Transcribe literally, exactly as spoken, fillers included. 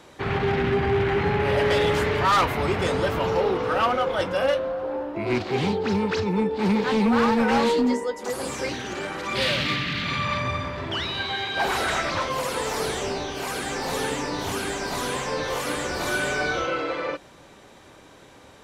That man is powerful. He can lift a whole ground up like that? I'm glad, or else he just looks really freaky. Yeah.